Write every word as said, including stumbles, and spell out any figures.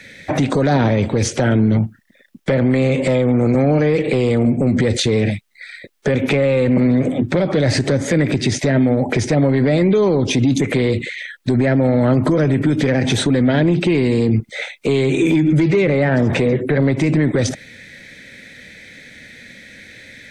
particolare quest'anno. Per me è un onore e un, un piacere, perché mh, proprio la situazione che ci stiamo, che stiamo vivendo ci dice che dobbiamo ancora di più tirarci sulle maniche e, e vedere anche, permettetemi questa